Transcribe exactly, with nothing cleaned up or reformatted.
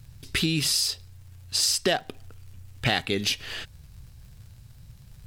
piece step package.